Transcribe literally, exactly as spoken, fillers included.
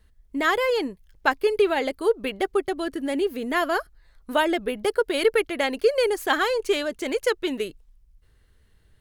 నారాయణ్, పక్కింటివాళ్ళకు బిడ్డ పుట్టబోతుందని విన్నావా? వాళ్ళ బిడ్డకు పేరు పెట్టడానికి నేను సహాయం చేయవచ్చని చెప్పింది.